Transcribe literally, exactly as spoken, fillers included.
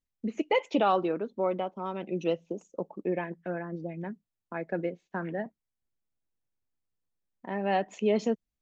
Bisiklet kiralıyoruz. Bu arada tamamen ücretsiz okul öğren öğrencilerine. Harika bir sistemde. Evet, yaşasın.